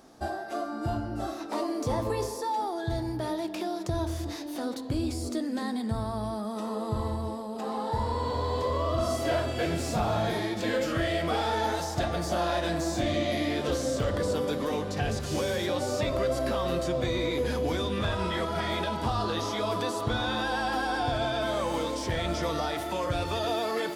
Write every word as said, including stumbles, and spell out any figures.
And every soul in Ballycilduff felt beast and man in awe. Step inside, dear dreamer, step inside and see the circus of the grotesque, where your secrets come to be. We'll mend your pain and polish your despair. We'll change your life forever if